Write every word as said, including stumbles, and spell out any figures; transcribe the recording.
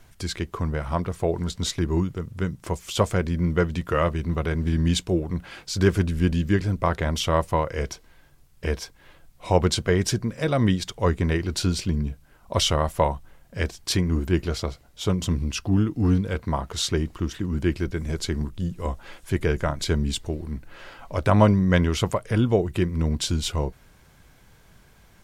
det skal ikke kun være ham, der får den, hvis den slipper ud. Hvem får så fat i den? Hvad vil de gøre ved den? Hvordan vil de misbruge den? Så derfor vil de i virkeligheden bare gerne sørge for at, at hoppe tilbage til den allermest originale tidslinje og sørge for, at tingene udvikler sig sådan, som den skulle, uden at Marcus Slade pludselig udviklede den her teknologi og fik adgang til at misbruge den. Og der må man jo så for alvor igennem nogle tidshop.